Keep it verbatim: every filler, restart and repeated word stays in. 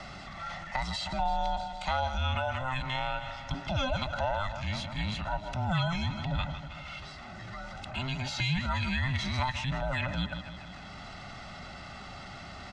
As a small cabin entering in, the blue in the car is, is operating. And you can see right here, this is actually moving.